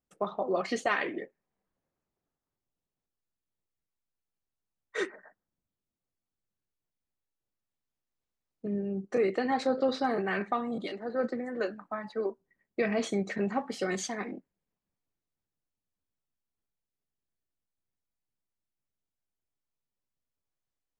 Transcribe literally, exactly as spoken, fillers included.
不好，老是下雨。嗯，对，但他说都算南方一点，他说这边冷的话就也还行，可能他不喜欢下雨。